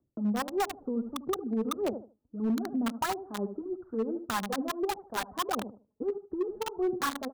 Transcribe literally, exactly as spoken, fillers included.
Kembali ᱥᱩᱨ ᱵᱩᱨᱩ ᱨᱮ ᱱᱩᱱᱟᱹᱜ ᱱᱟᱯᱟᱭ ᱦᱟইᱠᱤᱝ ᱴᱨᱮᱞ ᱯᱟᱸᱡᱟ ᱧᱟᱢ ᱨᱮᱭᱟᱜ ᱠᱟᱛᱷᱟ ᱫᱚ ᱤᱧ ᱛᱤᱥ ᱦᱚᱸ ᱵᱟᱹᱧ ᱟᱸᱥ